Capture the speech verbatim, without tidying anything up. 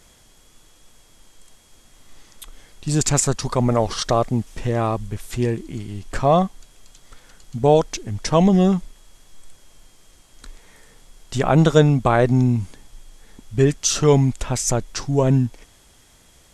Diese Tastatur kann man auch starten per Befehl E E K. Board im Terminal. Die anderen beiden Bildschirmtastaturen